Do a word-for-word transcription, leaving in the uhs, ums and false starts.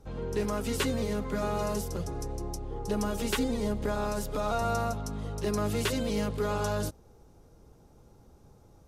Them have you see me and prosper. Them have you see me and prosper. Them have you see me and prosper.